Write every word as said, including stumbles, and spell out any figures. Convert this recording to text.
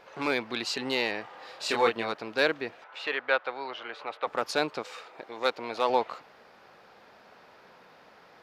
Мы были сильнее сегодня в этом дерби. Все ребята выложились на сто процентов. В этом и залог